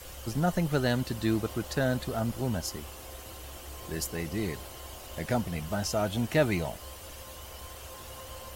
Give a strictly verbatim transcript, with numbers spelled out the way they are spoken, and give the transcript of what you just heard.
There was nothing for them to do but return to Ambrumésy. This they did, accompanied by Sergeant Quevillon.